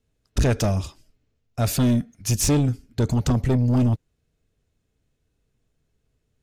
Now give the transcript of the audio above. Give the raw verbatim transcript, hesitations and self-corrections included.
très tard, afin, dit-il, de contempler moins longtemps.